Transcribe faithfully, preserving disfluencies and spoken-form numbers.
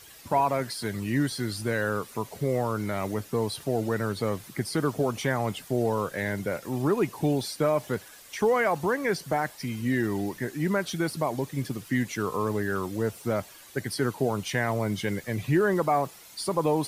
products and uses there for corn uh, with those four winners of Consider Corn Challenge four, and uh, really cool stuff. Uh, Troy, I'll bring this back to you. You mentioned this about looking to the future earlier with uh, the Consider Corn Challenge and, and hearing about some of those